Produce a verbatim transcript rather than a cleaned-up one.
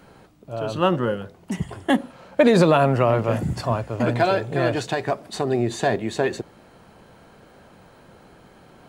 So um, it's a Land Rover. It is a Land Rover type of engine. Can I, can yes. I just take up something you said? You said it's a